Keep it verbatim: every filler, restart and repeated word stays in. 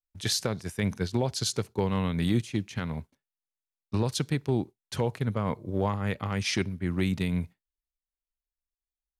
just started to think there's lots of stuff going on on the YouTube channel. Lots of people talking about why I shouldn't be reading